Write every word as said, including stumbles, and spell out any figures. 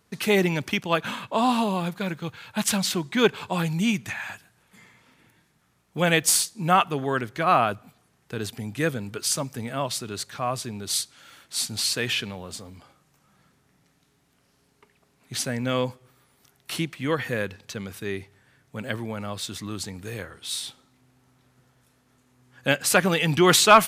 and people are like, oh, I've got to go. That sounds so good. Oh, I need that. When it's not the Word of God that has been given, but something else that is causing this sensationalism. He's saying, no, keep your head, Timothy, when everyone else is losing theirs. Uh, secondly, endure suff-